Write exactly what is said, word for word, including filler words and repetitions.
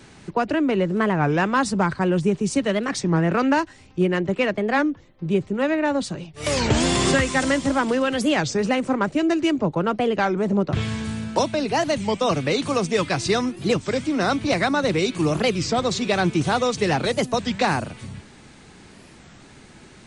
cuatro en Vélez Málaga, la más baja, los diecisiete de máxima de Ronda, y en Antequera tendrán diecinueve grados hoy. Soy Carmen Cerva, muy buenos días. Es la información del tiempo con Opel Galvez Motor. Opel Galvez Motor Vehículos de Ocasión le ofrece una amplia gama de vehículos revisados y garantizados de la red Spoticar.